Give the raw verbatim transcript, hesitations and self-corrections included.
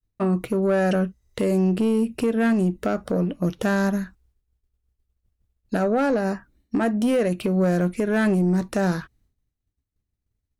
Kiwero tengi ki rangi papul otara lawala ma dyere kiwero ki rangi matar.